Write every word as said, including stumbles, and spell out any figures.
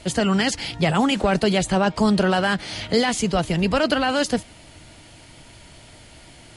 Este lunes, ya a la una y cuarto, ya estaba controlada la situación. Y por otro lado, este